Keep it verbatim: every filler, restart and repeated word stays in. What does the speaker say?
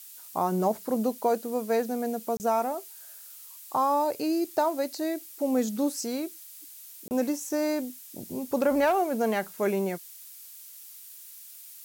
а, нов продукт, който въвеждаме на пазара. А, и там вече помежду си, нали, се подравняваме на някаква линия.